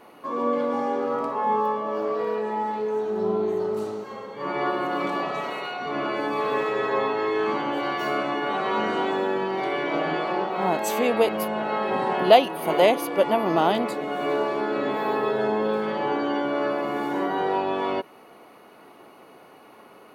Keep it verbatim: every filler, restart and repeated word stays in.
Oh, it's a few bits late for this, but never mind.